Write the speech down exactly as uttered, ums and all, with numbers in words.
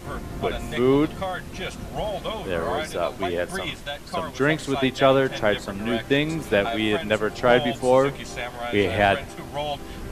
quick food. There was, uh, we had some, some drinks with each other, tried some new things that we had never tried before. We had